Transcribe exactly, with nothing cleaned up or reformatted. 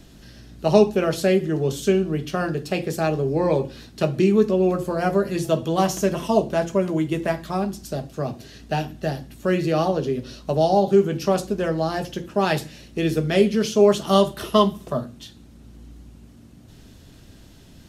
The hope that our Savior will soon return to take us out of the world, to be with the Lord forever, is the blessed hope. That's where we get that concept from, that, that phraseology of all who've entrusted their lives to Christ. It is a major source of comfort.